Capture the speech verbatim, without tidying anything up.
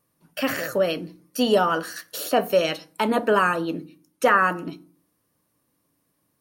Cychwyn, diolch, llyfr, yn y blaen, dan.